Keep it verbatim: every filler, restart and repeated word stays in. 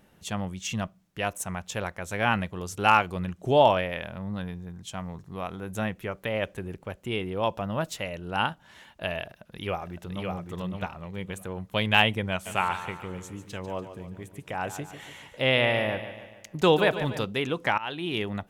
diciamo vicino a Piazza Marcella Casagrande, quello slargo nel cuore, una delle, diciamo, le zone più aperte del quartiere di Europa Novacella. Eh, io abito, non io abito lontano, quindi questo è un po' in eigener Sache, come si dice a volte in questi casi, eh, dove appunto dei locali e una